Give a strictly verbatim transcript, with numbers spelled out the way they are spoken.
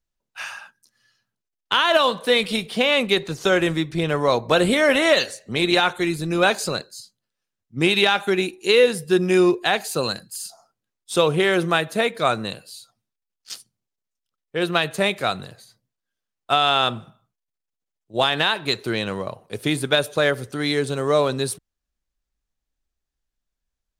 I don't think he can get the third M V P in a row, but here it is. Mediocrity is the new excellence. Mediocrity is the new excellence. So here's my take on this. Here's my take on this. Um, why not get three in a row? If he's the best player for three years in a row in this